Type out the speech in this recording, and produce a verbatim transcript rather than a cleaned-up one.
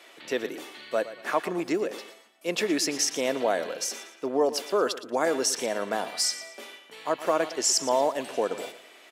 activity. But how can we do it? Introducing Scan Wireless, the world's first wireless scanner mouse. Our product is small and portable.